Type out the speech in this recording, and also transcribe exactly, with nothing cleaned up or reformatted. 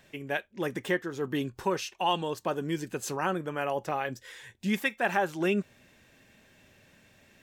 that like the characters are being pushed almost by the music that's surrounding them at all times. Do you think that has linked